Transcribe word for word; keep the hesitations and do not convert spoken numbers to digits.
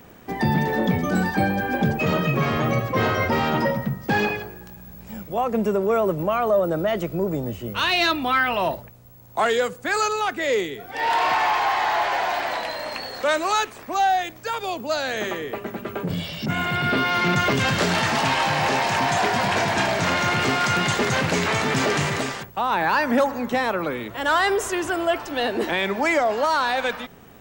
Welcome to the world of Marlowe and the Magic Movie Machine. I am Marlowe. Are you feeling lucky? Then let's play Double Play. Hi, I'm Hilton Canterley. And I'm Susan Lichtman. And we are live at the...